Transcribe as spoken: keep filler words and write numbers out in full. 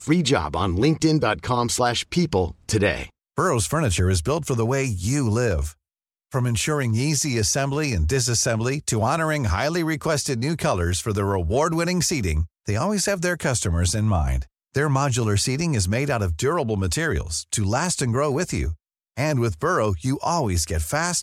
Free job on linkedin.com slash people today. Burrow's furniture is built for the way you live. From ensuring easy assembly and disassembly to honoring highly requested new colors for their award-winning seating, they always have their customers in mind. Their modular seating is made out of durable materials to last and grow with you. And with Burrow, you always get fast,